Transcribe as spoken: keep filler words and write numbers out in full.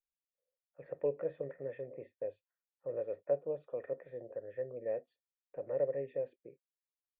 Els sepulcres són renaixentistes, amb les estàtues que els representen agenolats, de marbre i jaspi.